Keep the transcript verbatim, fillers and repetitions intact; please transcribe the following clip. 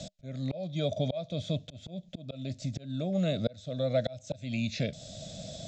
per l'odio covato sotto sotto dal lezzitellone verso la ragazza felice.